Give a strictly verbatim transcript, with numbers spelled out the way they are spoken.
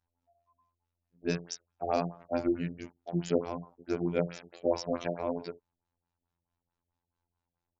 huit A avenue du Contour, zéro neuf trois cent quarante.